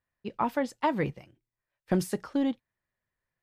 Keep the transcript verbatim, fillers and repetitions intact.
offers everything from secluded